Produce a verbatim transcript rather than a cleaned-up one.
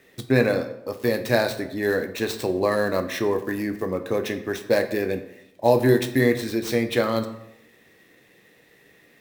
It's been a, a fantastic year just to learn, I'm sure, for you from a coaching perspective and all of your experiences at Saint John's.